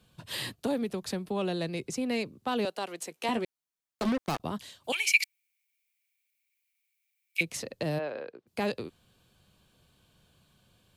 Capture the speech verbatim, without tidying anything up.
toimituksen puolelle, niin siinä ei paljon tarvitse kärviä mukavaa. Olisiko äh, käy,